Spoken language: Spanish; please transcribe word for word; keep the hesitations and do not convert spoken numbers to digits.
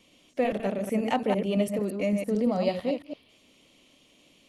Pero recién aprendí en este, en este último viaje